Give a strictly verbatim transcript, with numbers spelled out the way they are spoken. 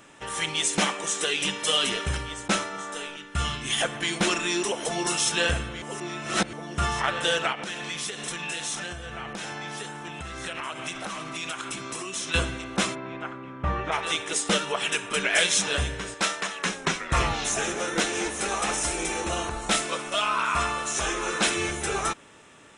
فين يسمعكوا ستايل ضايع يحب يوري روحه ورجلاه عدى لعب اللي جات في اللجنة كان عديت عندي نحكي برجلة نعطيك اسطل واحلب بالعجلة زي ما الريف العصيلة